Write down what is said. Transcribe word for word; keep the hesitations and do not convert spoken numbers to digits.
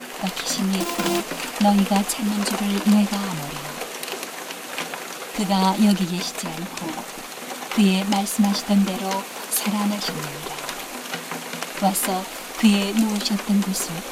밝히신 예표로 너희가 찾는 줄을 내가 아노라. 그가 여기 계시지 않고 그의 말씀하시던 대로 살아나셨느니라. 와서 그의 누우셨던 곳을